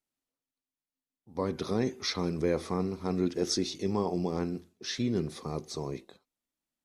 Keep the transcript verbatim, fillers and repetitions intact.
Bei Dreischeinwerfern handelt es sich immer um ein Schienenfahrzeug.